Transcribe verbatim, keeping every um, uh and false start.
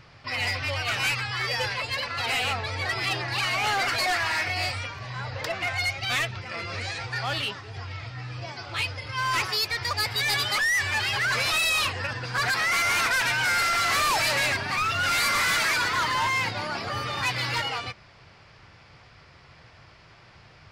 Hah? Oli. Kasih itu tuh, kasih tadi